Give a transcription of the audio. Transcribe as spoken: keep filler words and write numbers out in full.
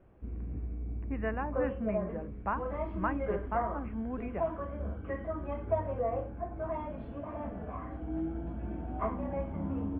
Qui de l'ase es menja el pa, mai de fam es morirà. 교통 약자 배려에 협조하여 주시기 바랍니다. 안내 말씀드립니다.